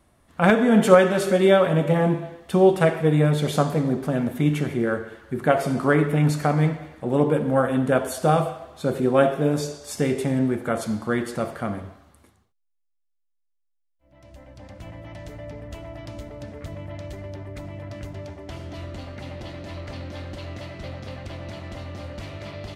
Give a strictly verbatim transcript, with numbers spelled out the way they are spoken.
I hope you enjoyed this video, and again, tool tech videos are something we plan to feature here. We've got some great things coming, a little bit more in-depth stuff, so if you like this, stay tuned, we've got some great stuff coming.